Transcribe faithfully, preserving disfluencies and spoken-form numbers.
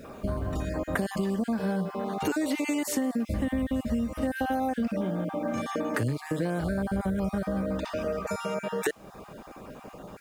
कर रहा तुझे से फिर भी प्यार कर रहा।